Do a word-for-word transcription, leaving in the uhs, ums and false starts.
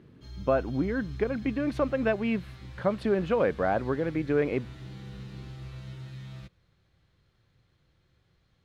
But we're going to be doing something that we've come to enjoy, Brad. We're going to be doing a